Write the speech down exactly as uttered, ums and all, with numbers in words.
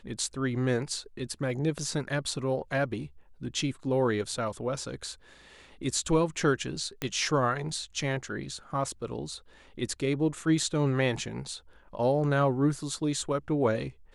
its three mints, its magnificent apsidal abbey, the chief glory of South Wessex, its twelve churches, its shrines, chantries, hospitals, its gabled freestone mansions, all now ruthlessly swept away,